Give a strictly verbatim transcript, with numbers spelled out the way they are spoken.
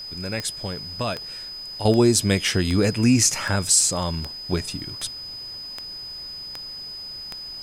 in the next point, but always make sure you at least have some with you.